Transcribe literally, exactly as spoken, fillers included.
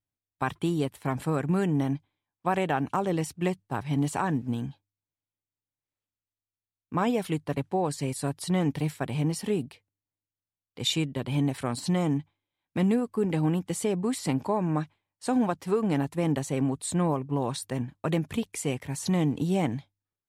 Partiet framför munnen var redan alldeles blött av hennes andning. Maja flyttade på sig så att snön träffade hennes rygg. Det skyddade henne från snön, men nu kunde hon inte se bussen komma, så hon var tvungen att vända sig mot snålblåsten och den pricksäkra snön igen.